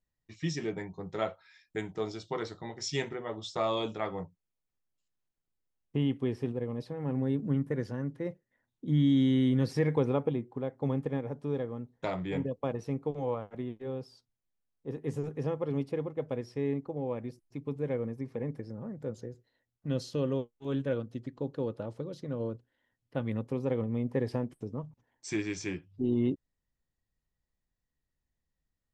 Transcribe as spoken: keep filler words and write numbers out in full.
difíciles de encontrar. Entonces, por eso como que siempre me ha gustado el dragón. Y pues el dragón es un animal muy, muy interesante. Y no sé si recuerdas la película Cómo entrenar a tu dragón, donde También. aparecen como varios. es- Esa, esa me parece muy chévere porque aparecen como varios tipos de dragones diferentes, ¿no? Entonces, no solo el dragón típico que botaba fuego, sino también otros dragones muy interesantes, ¿no? Sí, sí, sí. Y